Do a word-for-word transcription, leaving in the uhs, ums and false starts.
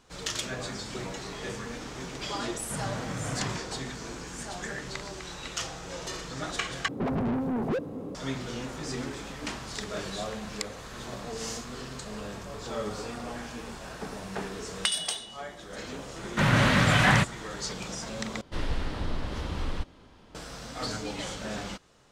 That's completely different. Two completely different experiences. And that's just, I mean, the physical space. So, I actually very simple.